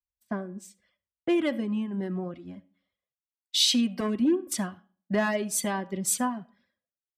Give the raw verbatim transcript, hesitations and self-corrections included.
Sans îi reveni în memorie și dorința de a-i se adresa